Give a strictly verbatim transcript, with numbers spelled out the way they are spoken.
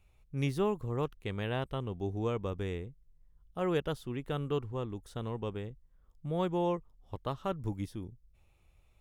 নিজৰ ঘৰত কেমেৰা এটা নবহুৱাৰ বাবে আৰু এটা চুৰিকাণ্ডত হোৱা লোকচানৰ বাবে মই বৰ হতাশাত ভুগিছোঁ।